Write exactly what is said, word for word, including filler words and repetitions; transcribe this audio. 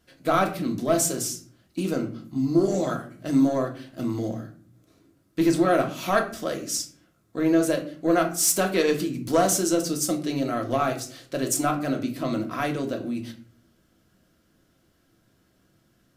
God can bless us even more and more and more. Because we're at a heart place where he knows that we're not stuck. If he blesses us with something in our lives, that it's not going to become an idol that we